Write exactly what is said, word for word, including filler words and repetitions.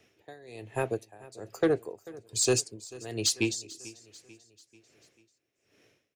Riparian habitats are critical for the persistence of many species.